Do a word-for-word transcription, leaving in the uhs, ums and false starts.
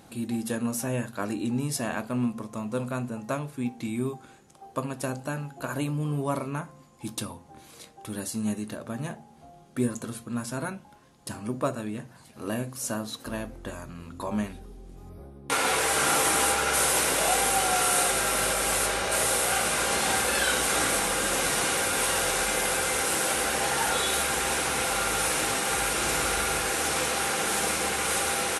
Di channel saya kali ini saya akan mempertontonkan tentang video pengecatan karimun warna hijau. Durasinya tidak banyak, biar terus penasaran jangan lupa tapi ya like, subscribe, dan komen.